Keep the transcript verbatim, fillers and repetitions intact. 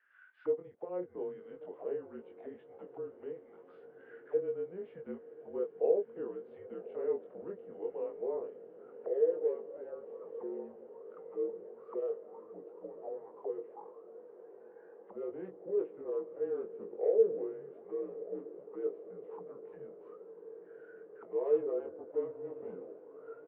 seventy-five million dollars into higher education deferred maintenance, and an initiative to let all parents see their child's curriculum online. All our parents deserve to know exactly what's going on in the classroom. Now, they question our parents have always known what the best is for their kids. Tonight, I am proposing a bill